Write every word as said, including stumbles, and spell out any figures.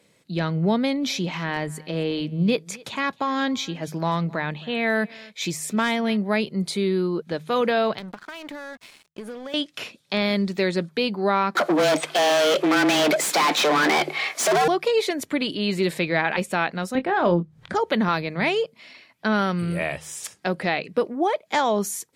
young woman. She has a knit cap on. She has long brown hair. She's smiling right into the photo. And behind her is a lake, and there's a big rock with a mermaid statue on it. So the location's pretty easy to figure out. I saw it, and I was like, oh, Copenhagen, right? Um, yes. Okay. But what else